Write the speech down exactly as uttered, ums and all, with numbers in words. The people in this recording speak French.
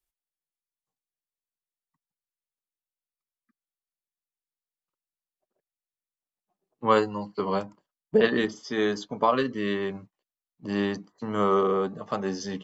Ouais, non, c'est vrai. Mais et c'est ce qu'on parlait des des teams, euh, enfin des équipes